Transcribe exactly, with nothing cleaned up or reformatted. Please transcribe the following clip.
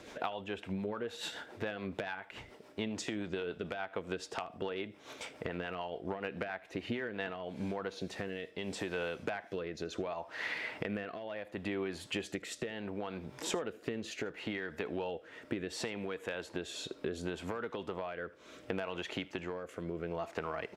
I'll just mortise them back into the, the back of this top blade, and then I'll run it back to here, and then I'll mortise and tenon it into the back blades as well. And then all I have to do is just extend one sort of thin strip here that will be the same width as this, as this vertical divider, and that'll just keep the drawer from moving left and right.